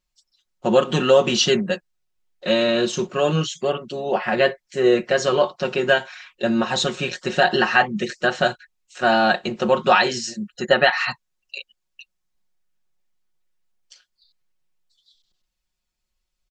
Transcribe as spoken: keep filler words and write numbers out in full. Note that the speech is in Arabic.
فبرضه اللي هو بيشدك. آه سوبرانوس برضو حاجات، آه، كذا لقطة كده لما حصل فيه اختفاء لحد اختفى، فانت برضو عايز تتابع حد.